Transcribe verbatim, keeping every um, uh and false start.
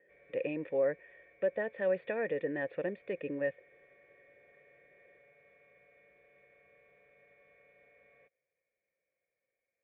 to aim for, but that's how I started, and that's what I'm sticking with.